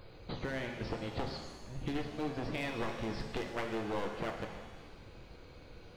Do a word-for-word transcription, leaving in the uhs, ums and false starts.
strings, and he just he just moves his hands like he's getting ready to jump in.